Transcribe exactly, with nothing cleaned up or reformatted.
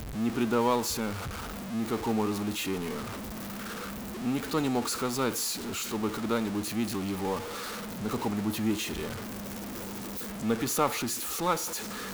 не предавался никакому развлечению. Никто не мог сказать, чтобы когда-нибудь видел его на каком-нибудь вечере. Написавшись всласть,